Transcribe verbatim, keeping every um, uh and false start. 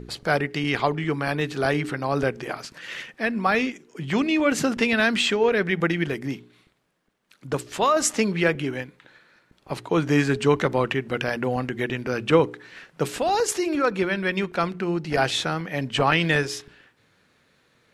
prosperity, how do you manage life and all that they ask. And my universal thing, and I'm sure everybody will agree, the first thing we are given, of course there is a joke about it, but I don't want to get into the joke. The first thing you are given when you come to the ashram and join as